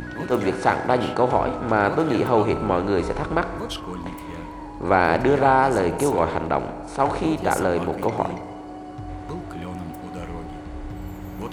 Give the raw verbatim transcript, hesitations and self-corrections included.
tôi viết sẵn ra những câu hỏi mà tôi nghĩ hầu hết mọi người sẽ thắc mắc và đưa ra lời kêu gọi hành động sau khi trả lời một câu hỏi.